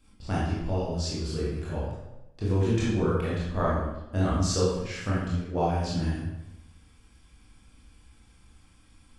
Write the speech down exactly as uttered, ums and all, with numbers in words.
Planting policy was lately called, devoted to work and to Parliament, an unselfish, friendly, wise man.